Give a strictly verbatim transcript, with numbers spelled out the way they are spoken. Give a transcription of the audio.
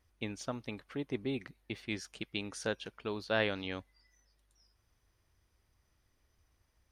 In something pretty big, if he's keeping such a close eye on you.